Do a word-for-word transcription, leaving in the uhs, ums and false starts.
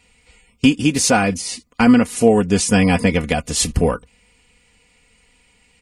He, he decides, I'm going to forward this thing. I think I've got the support.